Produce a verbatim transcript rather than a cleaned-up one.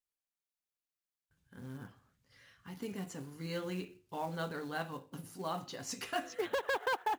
Uh, I think that's a really all 'nother level of love, Jessica.